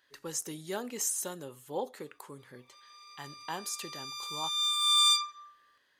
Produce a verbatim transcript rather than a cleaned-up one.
It was the youngest son of Volkert Coornhert, an Amsterdam clock.